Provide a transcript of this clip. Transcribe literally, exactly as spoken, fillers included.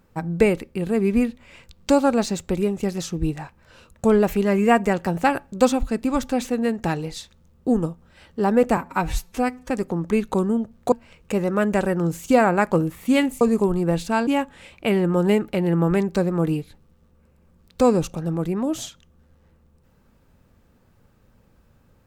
ver y revivir todas las experiencias de su vida, con la finalidad de alcanzar dos objetivos trascendentales. uno. La meta abstracta de cumplir con un código que demanda renunciar a la conciencia, código universal en el, monem, en el momento de morir. Todos cuando morimos